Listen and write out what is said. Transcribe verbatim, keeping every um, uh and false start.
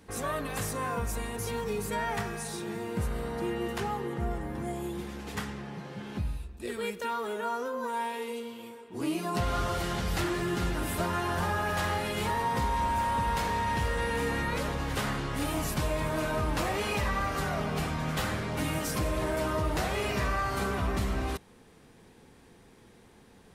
Turn ourselves into these ashes. Did we throw it all away? Did we throw it all away? We walk through the fire. Is there a way out? Is there a way out?